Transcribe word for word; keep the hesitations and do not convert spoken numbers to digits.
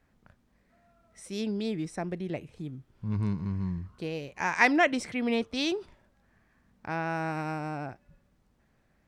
seeing me with somebody like him. Mm-hmm, mm-hmm. Okay, uh, I'm not discriminating. Uh,